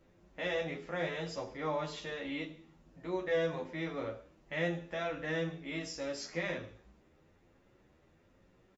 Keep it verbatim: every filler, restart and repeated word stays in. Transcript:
Any friends of yours share it, do them a favor and tell them it's a scam.